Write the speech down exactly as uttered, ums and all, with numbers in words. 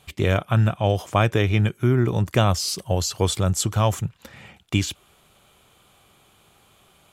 er an, auch weiterhin Öl und Gas aus Russland zu kaufen. Dies